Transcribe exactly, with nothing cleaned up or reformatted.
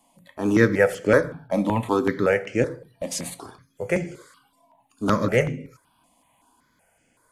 and here we have square, and don't forget to write here x square. Okay, now again